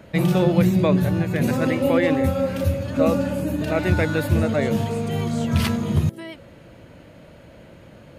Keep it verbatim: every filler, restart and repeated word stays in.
Into westbound, ano na nasa link po yan eh. So, natin five days muna tayo.